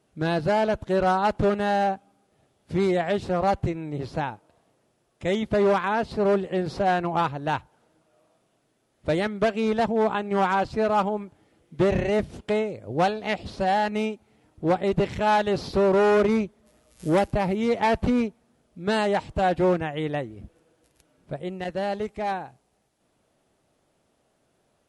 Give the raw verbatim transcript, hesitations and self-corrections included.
ما زالت قراءتنا في عشرة النساء، كيف يعاشر الإنسان أهله، فينبغي له أن يعاشرهم بالرفق والإحسان وإدخال السرور وتهيئة ما يحتاجون إليه، فإن ذلك